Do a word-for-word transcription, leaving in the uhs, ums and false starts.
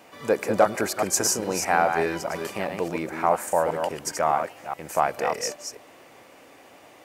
that conductors consistently have is, I can't believe how far the kids got in five days.